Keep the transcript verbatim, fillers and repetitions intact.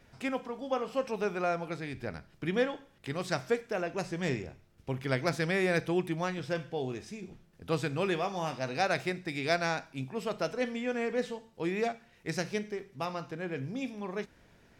¿Qué nos preocupa a nosotros desde la democracia cristiana? Primero, que no se afecte a la clase media, porque la clase media en estos últimos años se ha empobrecido. Entonces no le vamos a cargar a gente que gana incluso hasta tres millones de pesos hoy día. Esa gente va a mantener el mismo régimen.